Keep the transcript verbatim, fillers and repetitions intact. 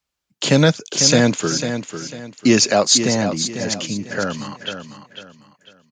Kenneth, Kenneth Sandford, Sandford is outstanding, is outstanding as King Paramount. Paramount.